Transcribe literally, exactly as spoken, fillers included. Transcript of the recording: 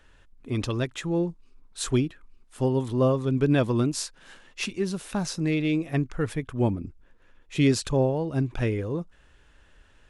Intellectual, sweet, full of love and benevolence, she is a fascinating and perfect woman. She is tall and pale.